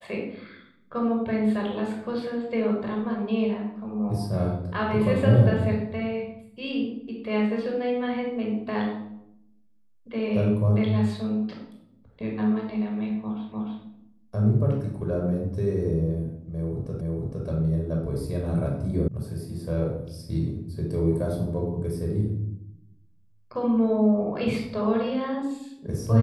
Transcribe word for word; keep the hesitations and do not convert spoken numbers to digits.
¿sí? Como pensar las cosas de otra manera, como Exacto. a Te veces hasta conmueve, hacerte, sí, y te haces una imagen mental tal de, cual. del asunto de una manera mejor. A mí particularmente me gusta también la poesía narrativa. No sé si, sa- si se te ubicas un poco qué sería. Como historias,